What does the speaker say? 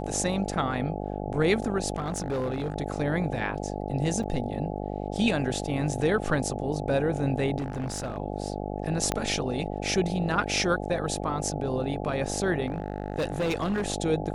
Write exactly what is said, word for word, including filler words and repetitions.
At the same time, brave the responsibility of declaring that, in his opinion, he understands their principles better than they did themselves, and especially should he not shirk that responsibility by asserting that they understood the